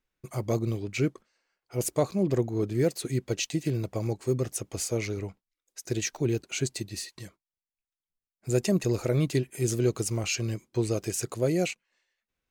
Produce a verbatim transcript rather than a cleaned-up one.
обогнул джип, распахнул другую дверцу и почтительно помог выбраться пассажиру, старичку лет шестидесяти. Затем телохранитель извлек из машины пузатый саквояж